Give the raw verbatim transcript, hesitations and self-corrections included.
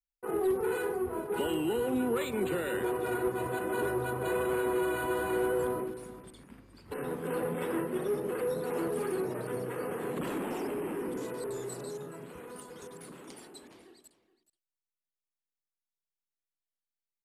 The Lone Ranger.